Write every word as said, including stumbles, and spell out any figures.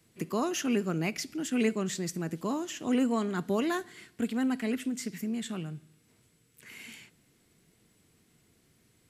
ο λίγο έξυπνος, ο λίγο συναισθηματικός, ο λίγο απ' όλα, προκειμένου να καλύψουμε τις επιθυμίες όλων.